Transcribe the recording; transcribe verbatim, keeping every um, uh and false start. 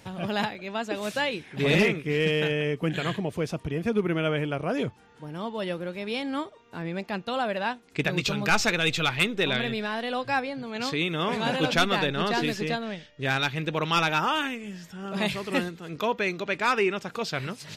Hola, ¿qué pasa? ¿Cómo estáis? Bien, que... cuéntanos cómo fue esa experiencia, tu primera vez en la radio. Bueno, pues yo creo que bien, ¿no? A mí me encantó, la verdad. ¿Qué te han dicho en casa? ¿Qué te ha dicho la gente? Hombre, la... mi madre loca viéndome, ¿no? Sí, ¿no? Escuchándote, ¿no? Escuchando, sí, sí. Escuchándome. Ya la gente por Málaga, ay, está nosotros en, en Cope, en Cope Cádiz, ¿no? Estas cosas, ¿no?